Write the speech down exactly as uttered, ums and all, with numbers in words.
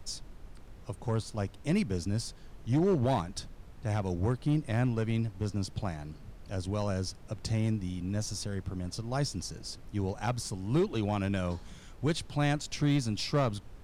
Of course, like any business, you will want to have a working and living business plan, as well as obtain the necessary permits and licenses. You will absolutely want to know which plants, trees, and shrubs